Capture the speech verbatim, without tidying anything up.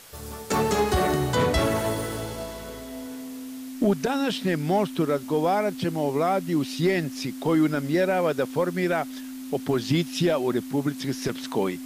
U današnjem Mostu razgovarat ćemo o vladi u sjenci koju namjerava da formira opozicija u Republici Srpskoj.